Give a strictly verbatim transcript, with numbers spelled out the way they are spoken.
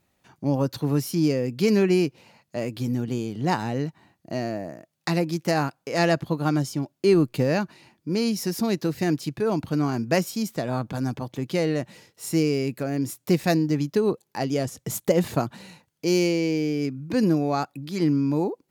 On retrouve aussi, heu, Guénolé, heu, Guénolé Lahal, heu, à la guitare et à la programmation et au chœur. Mais ils se sont étoffés un petit peu en prenant un bassiste, alors pas n'importe lequel, c'est quand même Stéphane De Vito, alias Steph, et Benoît Guillemot.